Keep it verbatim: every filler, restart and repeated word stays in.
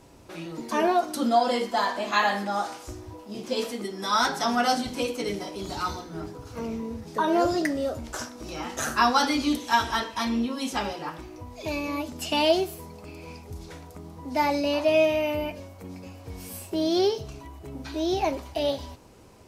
You to, I don't, to notice that they had a nut. You tasted the nuts, and what else you tasted in the in the almond milk? Um, the almond milk. milk. Yeah. And what did you? Uh, and, and you, Isabella? And I taste the letter C, B, and A.